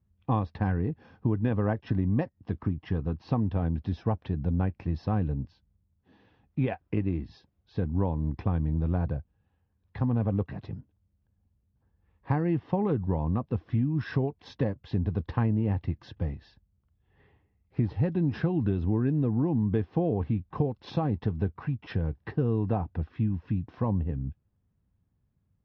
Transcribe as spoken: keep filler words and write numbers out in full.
asked Harry, who had never actually met the creature that sometimes disrupted the nightly silence. "Yeah, it is," said Ron, climbing the ladder. "Come and have a look at him." Harry followed Ron up the few short steps into the tiny attic space. His head and shoulders were in the room before he caught sight of the creature curled up a few feet from him.